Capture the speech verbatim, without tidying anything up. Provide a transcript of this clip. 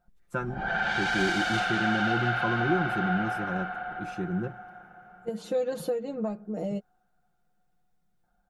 Sen peki iş yerinde mobbing falan oluyor mu senin? Nasıl hayat iş yerinde? Ya şöyle söyleyeyim bak,